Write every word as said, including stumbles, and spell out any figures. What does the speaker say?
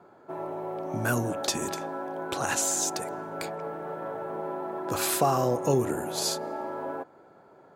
Melted plastic. The foul odors